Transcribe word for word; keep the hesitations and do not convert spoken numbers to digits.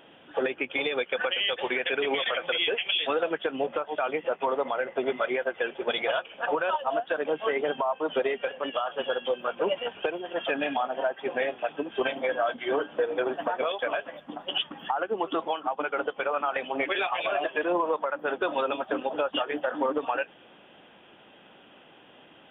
சிலைக்கு கீழே வைக்கப்பட்டிருக்கக்கூடிய திருவுருவ படத்திற்கு முதலமைச்சர் மு க ஸ்டாலின் தற்பொழுது மலர் தூவி மரியாதை செலுத்தி வருகிறார். உடன் அமைச்சர்கள் சேகர் பாபு, பெரிய கருப்பன், ராஜகருப்பன் மற்றும் பெருநகர சென்னை மாநகராட்சி மேயர் மற்றும் துணை மேயர் ஆகியோர் பங்கேற்றனர். அழகு முத்துக்கோன் அவர்களது பிறந்த நாளை முன்னிட்டு அவரது திருவுருவ படத்திற்கு முதலமைச்சர் மு க ஸ்டாலின் தற்பொழுது மலர்